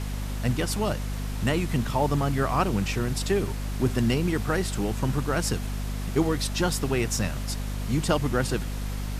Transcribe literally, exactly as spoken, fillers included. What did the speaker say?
And guess what? Now you can call them on your auto insurance too, with the Name Your Price tool from Progressive. It works just the way it sounds. You tell Progressive,